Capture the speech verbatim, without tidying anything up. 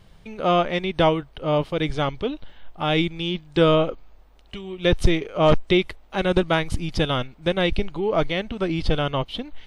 uh, any doubt, uh, for example, I need uh, to, let's say, uh, take another bank's e-challan, then I can go again to the e-challan option